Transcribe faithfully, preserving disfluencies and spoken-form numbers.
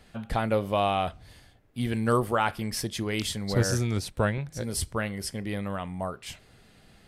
kind of uh, even nerve-wracking situation where... So this is in the spring? It's in the spring. It's going to be in around March.